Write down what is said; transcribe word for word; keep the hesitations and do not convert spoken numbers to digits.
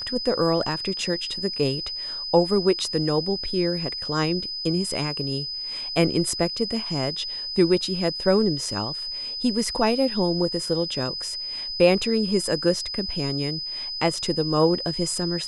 walked with the Earl after church to the gate, over which the noble peer had climbed in his agony, and inspected the hedge through which he had thrown himself, he was quite at home with his little jokes, bantering his august companion as to the mode of his summer